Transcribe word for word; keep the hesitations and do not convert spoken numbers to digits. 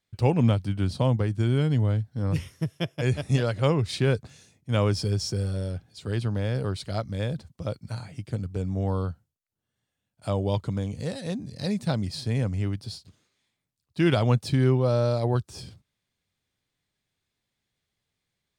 I told him not to do the song, but he did it anyway. You know, you're like, oh shit. You know, is this uh, is Razor mad or Scott mad? But nah, he couldn't have been more uh, welcoming. And, and anytime you see him, he would just, dude. I went to, uh, I worked